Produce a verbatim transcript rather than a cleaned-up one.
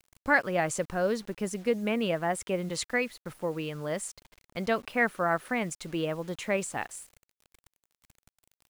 Partly, I suppose, because a good many of us get into scrapes before we enlist and don't care for our friends to be able to trace us.